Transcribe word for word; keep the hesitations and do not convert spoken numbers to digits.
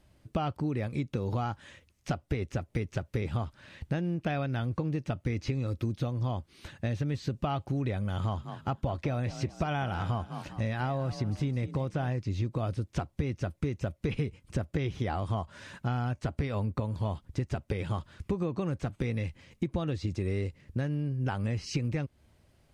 八姑娘一朵花。十八十八十八哈，咱台湾人讲这十八情有独钟哈，诶，什么十八姑娘啦哈，啊，跋筊十八啦啦哈，诶，啊，甚至呢，古早一首歌做十八十八十八十八条哈，啊，十八王公哈，这十八哈，不过讲到十八呢，一般都是一个咱人的升天。